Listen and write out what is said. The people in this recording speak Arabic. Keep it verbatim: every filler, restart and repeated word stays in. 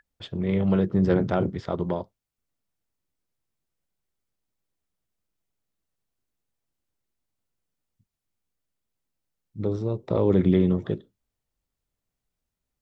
عشان ايه هما الاتنين زي ما انت عارف بيساعدوا بعض. بالظبط، او رجلين وكده.